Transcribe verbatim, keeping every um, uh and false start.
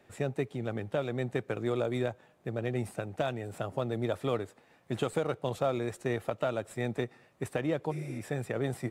Paciente quien lamentablemente perdió la vida de manera instantánea en San Juan de Miraflores. El chofer responsable de este fatal accidente estaría con licencia vencida.